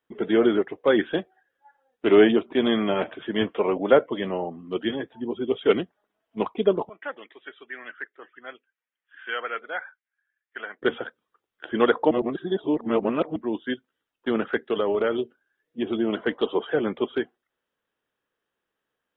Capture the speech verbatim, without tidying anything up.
competidores de otros países, pero ellos tienen abastecimiento regular porque no, no tienen este tipo de situaciones, nos quitan los contratos. Entonces eso tiene un efecto al final, si se va para atrás, que las empresas, si no les compran, no van a producir, tiene un efecto laboral y eso tiene un efecto social. Entonces,